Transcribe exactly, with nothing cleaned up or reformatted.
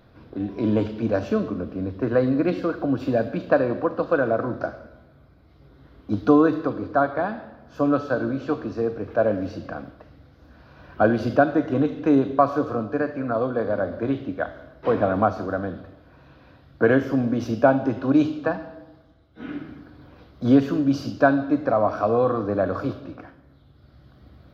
en la inspiración que uno tiene. Este es la ingreso, es como si la pista del aeropuerto fuera la ruta. Y todo esto que está acá son los servicios que se debe prestar al visitante. Al visitante que en este paso de frontera tiene una doble característica, pues nada más seguramente, pero es un visitante turista y es un visitante trabajador de la logística.